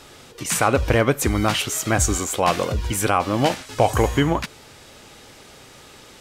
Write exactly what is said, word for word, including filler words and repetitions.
I sada prebacimo našu smesu za sladoled. Izravnamo, poklopimo